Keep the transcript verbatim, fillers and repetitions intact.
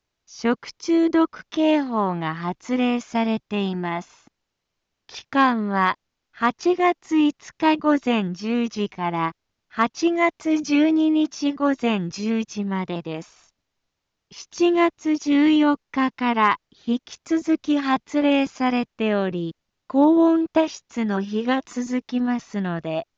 食中毒警報が発令されています。期間ははちがついつかごぜんじゅうじからはちがつじゅうににちごぜんじゅうじまでです。しちがつじゅうよっかから引き続き発令されており、高温多湿の日が続きますので、